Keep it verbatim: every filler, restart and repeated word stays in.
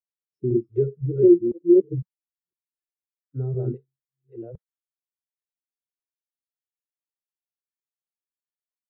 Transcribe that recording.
Sí, yo, yo sí. No, dale. El